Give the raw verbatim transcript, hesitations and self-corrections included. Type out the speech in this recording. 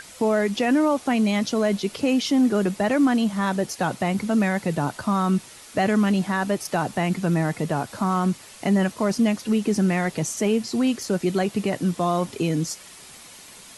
For general financial education, go to better money habits dot bank of america dot com, better money habits dot bank of america dot com. And then, of course, next week is America Saves Week. So if you'd like to get involved in